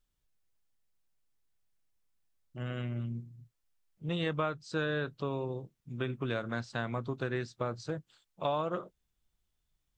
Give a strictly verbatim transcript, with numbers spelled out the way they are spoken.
हम्म। नहीं, ये बात से तो बिल्कुल यार मैं सहमत हूँ तेरे इस बात से। और